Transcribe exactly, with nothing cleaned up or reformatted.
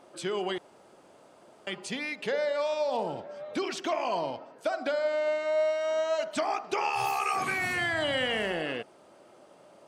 Two we T K O Duško Thunder Todorović.